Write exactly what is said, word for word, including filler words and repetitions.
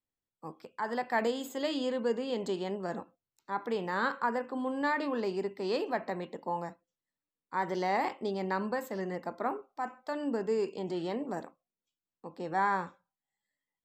Okay, அதில் கடைசியில் இருபது என்ற எண் வரும். அப்படின்னா அதற்கு முன்னாடி உள்ள இருக்கையை வட்டமிட்டுக்கோங்க. அதில் நீங்கள் நம்பர்ஸ் எழுதினதுக்கப்புறம் பத்தொன்பது என்ற எண் வரும். ஓகேவா?